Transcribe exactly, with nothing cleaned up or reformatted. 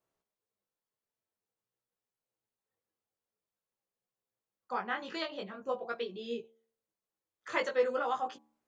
ก่อนหน้านี้ก็ยังเห็นทำตัวปกติดี ใครจะไปรู้ล่ะว่าเขาคิด